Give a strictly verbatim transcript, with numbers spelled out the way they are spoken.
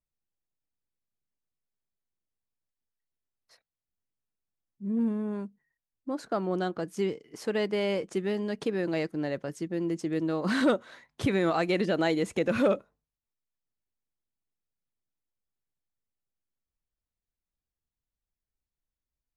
うーん。もしくはもうなんかじ、それで自分の気分が良くなれば自分で自分の気分を上げるじゃないですけど。